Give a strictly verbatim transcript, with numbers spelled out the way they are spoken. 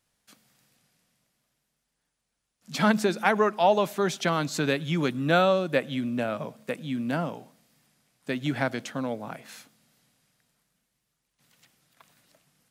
John says, I wrote all of First John so that you would know that you know, that you know that you have eternal life.